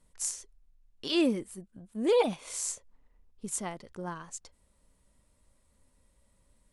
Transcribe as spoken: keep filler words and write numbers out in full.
is this?" he said at last.